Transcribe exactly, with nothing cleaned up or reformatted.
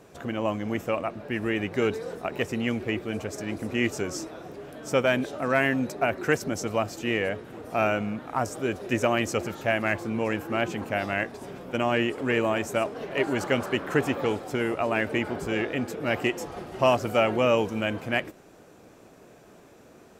coming along, and we thought that would be really good at getting young people interested in computers. So then around uh, Christmas of last year, um, as the design sort of came out and more information came out, then I realised that it was going to be critical to allow people to make it part of their world and then connect.